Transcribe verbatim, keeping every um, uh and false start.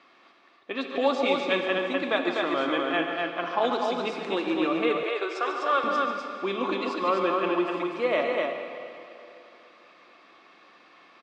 Now just pause here and, and think about this for a moment and, and, and hold it significantly in your head, because sometimes we look at this moment and we forget